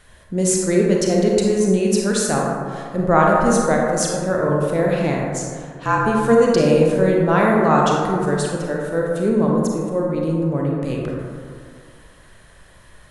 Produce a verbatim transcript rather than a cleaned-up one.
Miss Greeb attended to his needs herself and brought up his breakfast with her own fair hands. Happy for the day, her admired lodger conversed with her for a few moments before reading the morning paper.